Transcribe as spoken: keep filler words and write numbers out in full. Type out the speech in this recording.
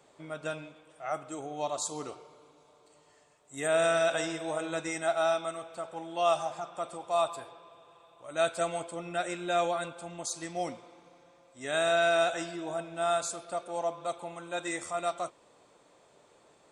محمدًا عبده ورسوله. يا أيها الذين آمنوا اتقوا الله حق تقاته ولا تموتن إلا وأنتم مسلمون. يا أيها الناس اتقوا ربكم الذي خلقكم